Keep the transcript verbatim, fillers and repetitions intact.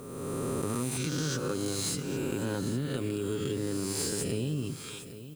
в древнем состоянии.